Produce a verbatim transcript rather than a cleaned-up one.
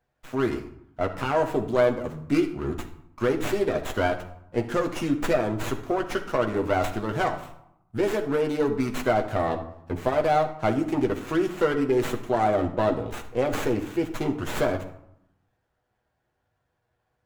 Free, a powerful blend of beetroot, grapeseed extract, and C O Q ten supports your cardiovascular health. Visit radio beats dot com and find out how you can get a free thirty-day supply on bundles and save fifteen percent